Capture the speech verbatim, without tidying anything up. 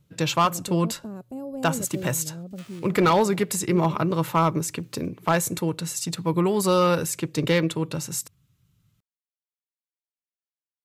Der schwarze Tod, das ist die Pest. Und genauso gibt es eben auch andere Farben. Es gibt den weißen Tod, das ist die Tuberkulose. Es gibt den gelben Tod, das ist